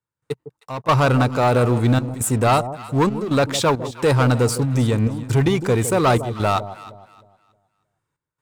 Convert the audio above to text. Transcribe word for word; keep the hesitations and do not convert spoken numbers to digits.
ಅಪಹರಣಕಾರರು ವಿನಂತಿಸಿದ ಒಂದು ಲಕ್ಷ ಒತ್ತೆ ಹಣದ ಸುದ್ದಿಯನ್ನು ದೃಢೀಕರಿಸಲಾಗಿಲ್ಲ.